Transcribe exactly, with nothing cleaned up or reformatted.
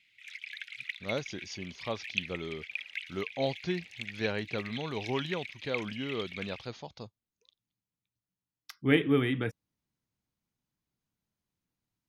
Ouais, c'est c'est une phrase qui va le le hanter véritablement, le relier en tout cas au lieu, heu, de manière très forte? Oui, oui, oui, bah